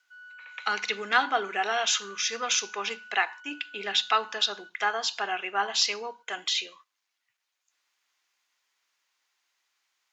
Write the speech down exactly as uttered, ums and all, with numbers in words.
El tribunal valorarà la solució del supòsit pràctic i les pautes adoptades per arribar a la seua obtenció.